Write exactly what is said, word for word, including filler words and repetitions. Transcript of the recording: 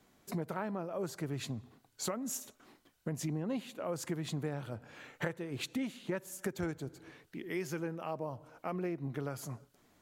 ist mir dreimal ausgewichen. Sonst, wenn sie mir nicht ausgewichen wäre, hätte ich dich jetzt getötet, die Eselin aber am Leben gelassen.